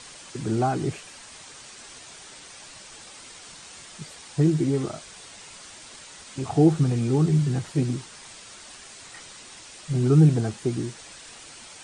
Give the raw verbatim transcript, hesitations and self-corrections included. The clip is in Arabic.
بالله عليك. مستحيل تجيبها. الخوف من اللون البنفسجي، من اللون البنفسجي.